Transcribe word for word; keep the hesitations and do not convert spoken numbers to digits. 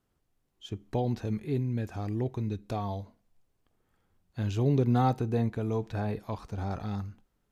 Ze palmt hem in met haar lokkende taal. En zonder na te denken loopt hij achter haar aan.